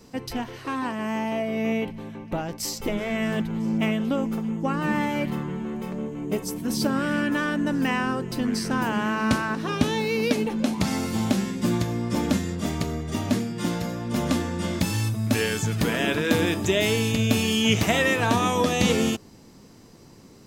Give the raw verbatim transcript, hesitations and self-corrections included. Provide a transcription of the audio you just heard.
to hide, but stand and look wide. It's the sun on the mountainside. There's a better day headed our way.